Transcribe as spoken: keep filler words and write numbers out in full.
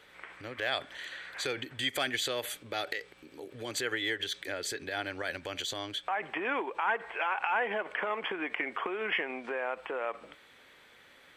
No doubt. So do you find yourself about once every year just uh, sitting down and writing a bunch of songs? I do. I, I have come to the conclusion that uh,